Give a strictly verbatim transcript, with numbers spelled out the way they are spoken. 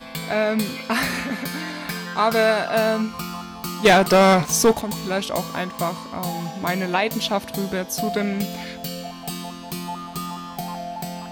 Ähm, aber ähm, ja, da so kommt vielleicht auch einfach ähm, meine Leidenschaft rüber zu dem